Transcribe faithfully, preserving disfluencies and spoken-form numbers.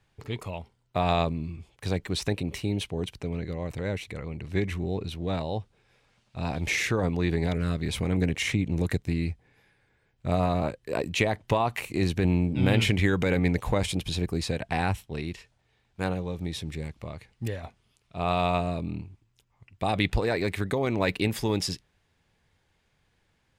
Good call. Um, because I was thinking team sports, but then when I go to Arthur Ashe, you got to go individual as well. Uh, I'm sure I'm leaving out an obvious one. I'm going to cheat and look at the uh, Jack Buck has been mm. mentioned here, but I mean the question specifically said athlete. Man, I love me some Jack Buck. Yeah. Um, Bobby, like if you're going like influences